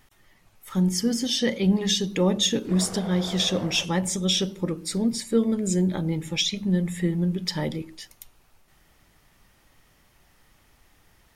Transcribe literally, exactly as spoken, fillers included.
Französische, englische, deutsche, österreichische und schweizerische Produktionsfirmen sind an den verschiedenen Filmen beteiligt.